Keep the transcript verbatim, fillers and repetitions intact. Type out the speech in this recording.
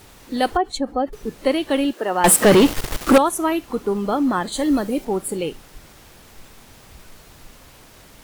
लपतछपत उत्तरेकडील प्रवास करीत क्रॉसव्हाईट कुटुंब मार्शलमध्ये पोचले.